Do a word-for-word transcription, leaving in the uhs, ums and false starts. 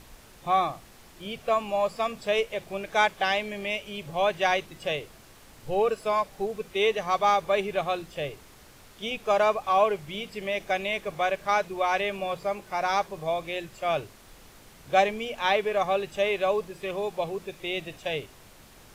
हाँ, ई तऽ मौसम छै एखुनका टाइममे ई भऽ जाइत छै, भोरसँ खूब तेज हवा बहि रहल छै, की करब आओर बीचमे कनेक बरखा दुआरे मौसम खराप भऽ गेल छल, गर्मी आबि रहल छै रौद सेहो बहुत तेज छै।